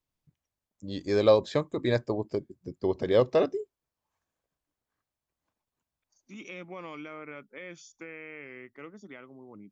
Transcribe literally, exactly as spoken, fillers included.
¿Y, y de la adopción, qué opinas? ¿Te gusta- te, te gustaría adoptar a ti? Sí, eh, bueno, la verdad, este, creo que sería algo muy bonito.